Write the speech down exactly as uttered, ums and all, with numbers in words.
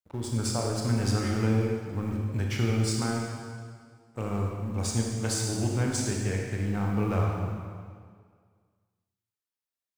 po osmdesátých jsme nezažili, nečelili jsme uh, vlastně ve svobodném světě, který nám byl dán.